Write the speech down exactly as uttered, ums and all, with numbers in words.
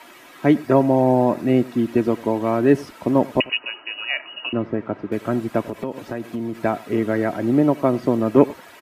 はい、どうも、ねえ聞いて続小川です。このポッドキャストの生活で感じたこと、最近見た映画やアニメの感想など、